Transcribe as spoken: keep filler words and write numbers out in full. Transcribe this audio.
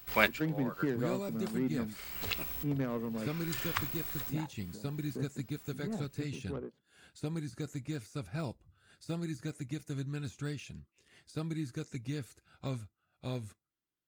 quench water. We all have different gifts. Emails them like, somebody's got the gift of teaching. Yeah, Somebody's got the gift of yeah, exhortation. Somebody's got the gifts of help. Somebody's got the gift of administration. Somebody's got the gift of of